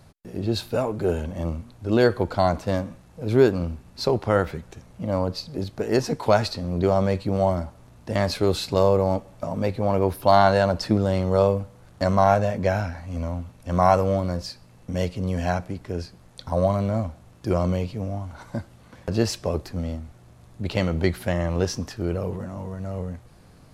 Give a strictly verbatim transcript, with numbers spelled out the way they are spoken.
it just felt good, and the lyrical content is written so perfect. You know, it's it's it's a question. Do I make you want to dance real slow? Don't I'll make you want to go flying down a two-lane road? Am I that guy? You know, am I the one that's making you happy? Because I want to know. Do I make you want? It just spoke to me. Became a big fan. Listened to it over and over and over.